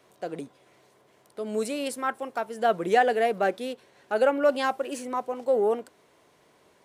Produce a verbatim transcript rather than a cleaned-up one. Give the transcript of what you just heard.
तगड़ी। तो मुझे ये स्मार्टफोन काफ़ी ज़्यादा बढ़िया लग रहा है। बाकी अगर हम लोग यहाँ पर इस स्मार्टफोन को ऑन